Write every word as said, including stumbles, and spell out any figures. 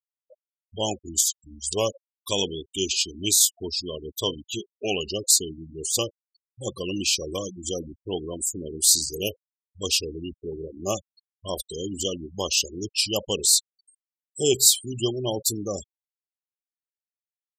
banko istikimiz var. Kalabalık geçeceğimiz koşularda tabii ki olacak sevgili dostlar. Bakalım inşallah güzel bir program sunarım sizlere. Başarılı bir programla haftaya güzel bir başlangıç yaparız. Evet, videomun altında